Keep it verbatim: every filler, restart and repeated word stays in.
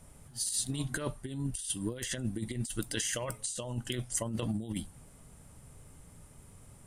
Sneaker Pimp's version begins with a short sound clip from the movie.